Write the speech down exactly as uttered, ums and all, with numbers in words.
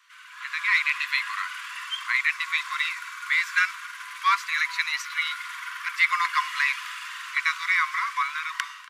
এটাকে আইডেন্টিফাই করা, আইডেন্টিফাই করে based on first election history আর যে কোনো কমপ্লেইন এটা ধরে আমরা ভালনারেবল